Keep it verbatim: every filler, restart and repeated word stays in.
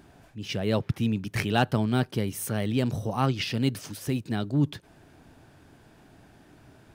מי שהיה אופטימי בתחילת העונה כי הישראלי המכוער ישנה דפוסי התנהגות,